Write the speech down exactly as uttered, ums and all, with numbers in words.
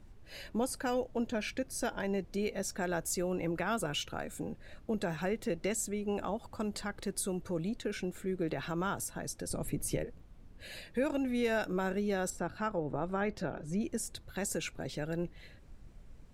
Moskau unterstütze eine Deeskalation im Gazastreifen, unterhalte deswegen auch Kontakte zum politischen Flügel der Hamas, heißt es offiziell. Hören wir Maria Sacharowa weiter. Sie ist Pressesprecherin